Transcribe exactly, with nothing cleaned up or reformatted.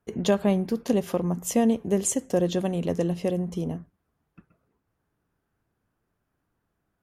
Gioca in tutte le formazioni del settore giovanile della Fiorentina.